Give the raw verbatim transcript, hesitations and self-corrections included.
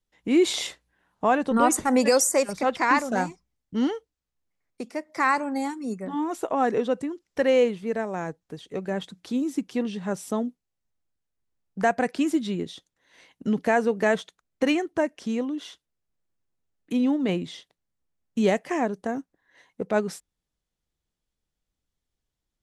Ixi, olha, eu tô doida Nossa, amiga, eu sei, fica só de caro, pensar. né? Hum? Fica caro, né, amiga? Nossa, olha, eu já tenho três vira-latas. Eu gasto quinze quilos de ração, dá para quinze dias. No caso, eu gasto trinta quilos em um mês. E é caro, tá? Eu pago